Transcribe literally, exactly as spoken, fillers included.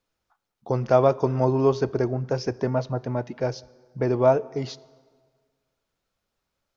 Contaba con módulos de preguntas de temas matemáticas, verbal e historia.